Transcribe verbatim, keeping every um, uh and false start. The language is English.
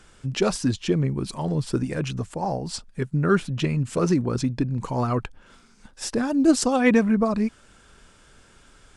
Just as Jimmy was almost to the edge of the falls, if Nurse Jane Fuzzy Wuzzy didn't call out, "Stand aside, everybody!"